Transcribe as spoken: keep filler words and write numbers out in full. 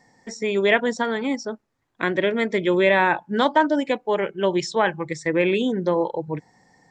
Si hubiera pensado en eso, anteriormente yo hubiera, no tanto de que por lo visual, porque se ve lindo o por